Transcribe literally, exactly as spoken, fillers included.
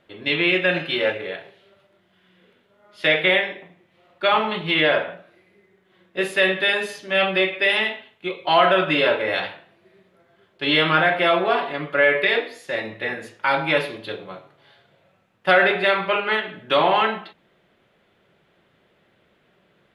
निवेदन किया गया। Second, come here. इस सेंटेंस में हम देखते हैं कि ऑर्डर दिया गया है, तो ये हमारा क्या हुआ, इम्परेटिव सेंटेंस, आज्ञा सूचक वाक्य। थर्ड एग्जांपल में डोंट